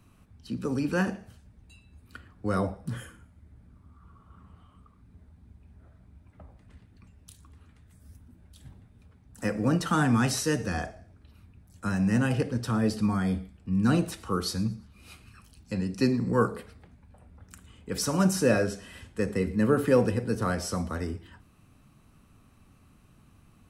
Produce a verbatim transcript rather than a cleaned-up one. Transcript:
Do you believe that? Well, at one time I said that, and then I hypnotized my ninth person, and it didn't work. If someone says that they've never failed to hypnotize somebody,